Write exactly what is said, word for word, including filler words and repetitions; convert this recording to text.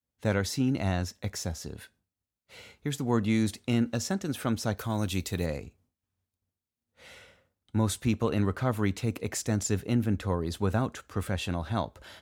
that are seen as excessive. Here's the word used in a sentence from Psychology Today. Most people in recovery take extensive inventories without professional help.